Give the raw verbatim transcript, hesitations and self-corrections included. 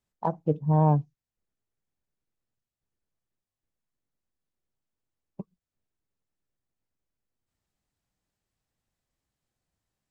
áp lực ha.